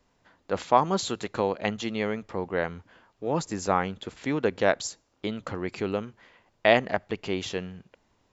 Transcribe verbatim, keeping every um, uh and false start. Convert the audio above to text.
the pharmaceutical engineering programme was designed to fill the gaps in curriculum and application